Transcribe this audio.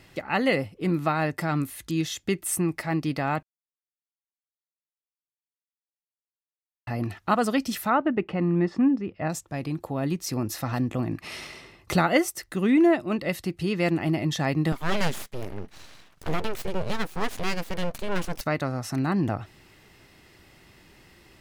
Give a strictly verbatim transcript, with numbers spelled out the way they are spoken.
Ja, alle im Wahlkampf, die Spitzenkandidaten. Aber so richtig Farbe bekennen müssen sie erst bei den Koalitionsverhandlungen. Klar ist, Grüne und F D P werden eine entscheidende Rolle spielen. Allerdings liegen ihre Vorschläge für den Klimaschutz weitaus auseinander.